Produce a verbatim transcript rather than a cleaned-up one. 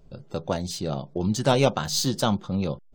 的关系哦。我们知道要把视障朋友